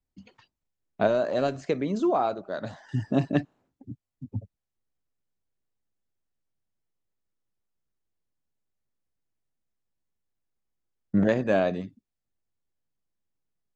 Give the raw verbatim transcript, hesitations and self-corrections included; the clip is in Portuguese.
Ela, ela disse que é bem zoado, cara. Verdade.